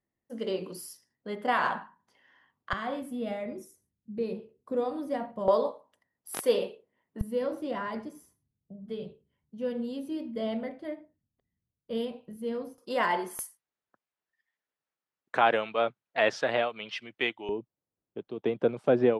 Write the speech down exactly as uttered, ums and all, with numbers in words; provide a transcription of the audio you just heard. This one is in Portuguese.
gregos. Letra A, Ares e Hermes. B, Cronos e Apolo. C, Zeus e Hades. D, Dionísio e Deméter. E, Zeus e Ares. Caramba, essa realmente me pegou. Eu tô tentando fazer